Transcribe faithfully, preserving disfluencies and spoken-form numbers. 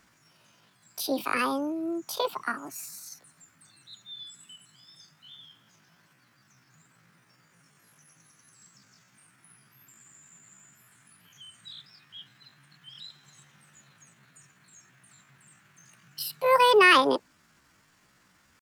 Tief ein, tief aus. Spüre hinein